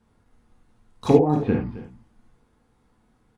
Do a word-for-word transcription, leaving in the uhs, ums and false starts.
Coartem.